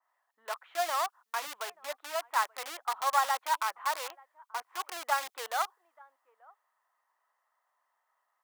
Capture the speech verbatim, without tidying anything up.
लक्षणं आणि वैद्यकीय चाचणी अहवालाच्या आधारे अचूक निदान केलं